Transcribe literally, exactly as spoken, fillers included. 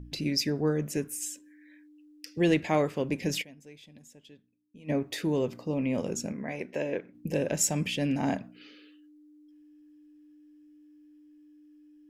to use your words, it's really powerful because translation is such a, you know, tool of colonialism, right? The the assumption that